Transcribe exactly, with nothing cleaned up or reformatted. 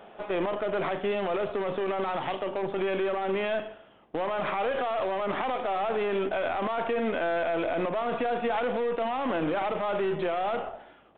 في مركز الحكيم ولست مسؤولا عن حرق القنصلية الإيرانية. ومن حرق ومن حرق هذه الأماكن النظام السياسي يعرفه تماما، يعرف هذه الجهات